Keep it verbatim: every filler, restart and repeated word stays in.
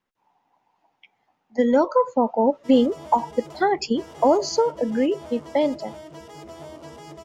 The Locofoco wing of the party also agreed with Benton.